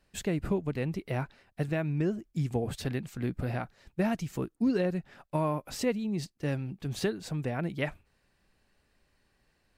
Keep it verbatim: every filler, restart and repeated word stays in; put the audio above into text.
skal I på, hvordan det er at være med i vores talentforløb på det her. Hvad har de fået ud af det, og ser de egentlig dem, dem selv som værende? Ja.